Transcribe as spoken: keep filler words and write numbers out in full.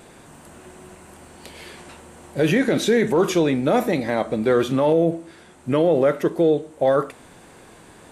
As you can see, virtually nothing happened. There's no, no electrical arc.